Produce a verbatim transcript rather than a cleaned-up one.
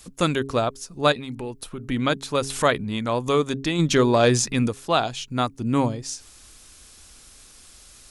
thunderclaps, lightning bolts would be much less frightening, although the danger lies in the flash, not the noise.